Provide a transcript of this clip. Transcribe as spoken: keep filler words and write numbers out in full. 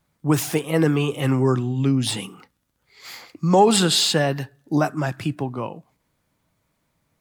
with the enemy and we're losing. Moses said, let my people go.